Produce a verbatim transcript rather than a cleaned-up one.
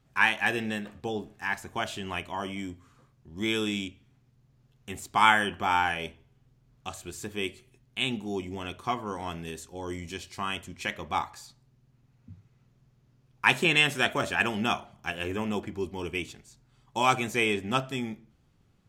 I, I then both ask the question, like, are you really inspired by a specific angle you want to cover on this, or are you just trying to check a box? I can't answer that question. I don't know. I, I don't know people's motivations. All I can say is nothing